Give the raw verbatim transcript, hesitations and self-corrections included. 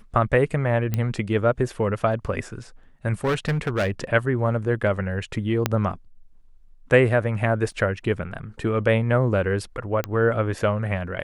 Pompey commanded him to give up his fortified places, and forced him to write to every one of their governors to yield them up, they having had this charge given them, to obey no letters but what were of his own handwriting.